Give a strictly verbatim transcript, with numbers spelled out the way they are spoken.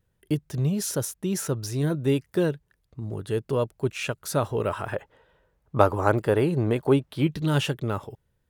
इतनी सस्ती सब्ज़ियाँ देखकर मुझे तो अब कुछ शक सा हो रहा है। भगवान करे इनमें कोई कीटनाशक न हो।